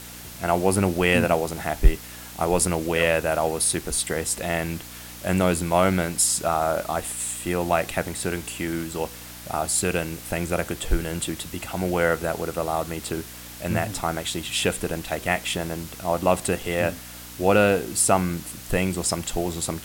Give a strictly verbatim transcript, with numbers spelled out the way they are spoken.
and I wasn't aware mm. that I wasn't happy. I wasn't aware that I was super stressed, and in those moments, uh, I feel like having certain cues or uh, certain things that I could tune into to become aware of that would have allowed me to, in mm. that time, actually shift it and take action. And I would love to hear mm. what are some things or some tools or some